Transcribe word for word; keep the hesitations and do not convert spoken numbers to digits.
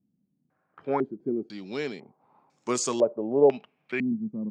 points to Tennessee winning. But it's a, like the little things inside of